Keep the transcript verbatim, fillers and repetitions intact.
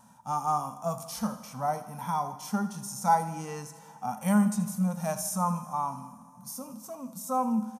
uh, uh, of church, right, and how church and society is. Uh, Arrington Smith has some um, some some some